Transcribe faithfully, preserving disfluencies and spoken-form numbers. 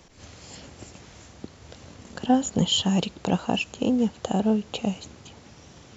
красный шарик прохождение второй части